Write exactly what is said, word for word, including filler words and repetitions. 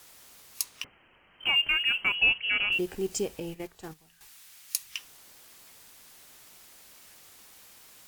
देख लीजिए a rectangle.